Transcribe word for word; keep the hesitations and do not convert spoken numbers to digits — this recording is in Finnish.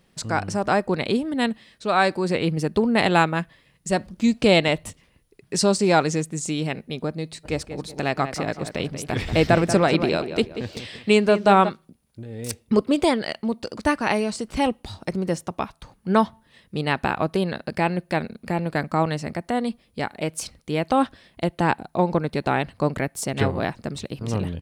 Koska mm. sä oot aikuinen ihminen, sulla on aikuisen ihmisen tunne-elämä, sä kykenet sosiaalisesti siihen, niin kuin, että nyt keskustelee kaksi aikuista ihmistä. Ei tarvitse olla idiootti. Niin, tota, niin. Mutta miten, mut tämäkään ei ole sitten helppoa, että miten se tapahtuu. No, minäpä otin kännykän, kännykän kauniiseen käteeni ja etsin tietoa, että onko nyt jotain konkreettisia neuvoja tämmöisille ihmisille. No niin.